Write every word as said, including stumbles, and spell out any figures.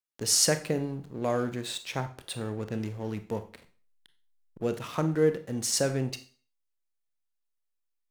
the second largest chapter within the Holy Book, with one hundred seventy